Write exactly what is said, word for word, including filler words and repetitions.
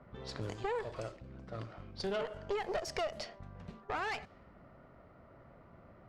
Just gonna yeah. pop out. Done. Sit up. Yeah, that's good. Right.